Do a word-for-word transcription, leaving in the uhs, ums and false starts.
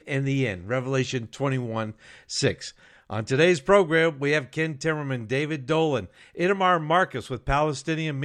and the end. Revelation twenty-one six. On today's program, we have Ken Timmerman, David Dolan, Itamar Marcus with Palestinian